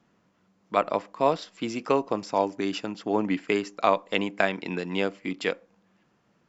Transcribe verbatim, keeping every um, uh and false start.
But of course physical consultations won't be phased out anytime in the near future